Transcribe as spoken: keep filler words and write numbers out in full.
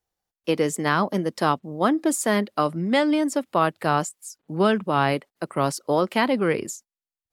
It is now in the top one percent of millions of podcasts worldwide across all categories.